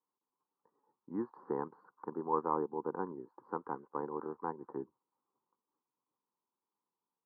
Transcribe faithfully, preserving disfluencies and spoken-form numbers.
Used stamps can be more valuable than unused, sometimes by an order of magnitude.